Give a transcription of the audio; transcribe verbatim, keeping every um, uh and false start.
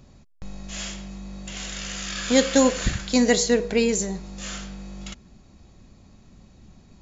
ютуб киндер сюрпризы